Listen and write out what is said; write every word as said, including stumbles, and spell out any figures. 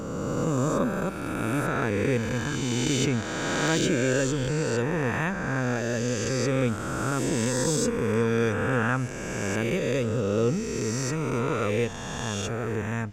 chỉ là dùng giống mình làm ảnh hưởng đến Việt Nam.